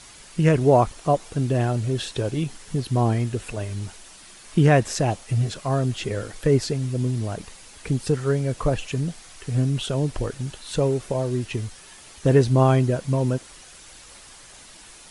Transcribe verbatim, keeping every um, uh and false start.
He had walked up and down his study, his mind aflame. He had sat in his armchair, facing the moonlight, considering a question to him so important, so far-reaching, that his mind that moment